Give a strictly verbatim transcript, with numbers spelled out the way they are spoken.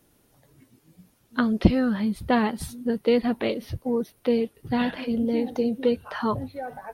Until his death, the database would state that he lived in Big Tom.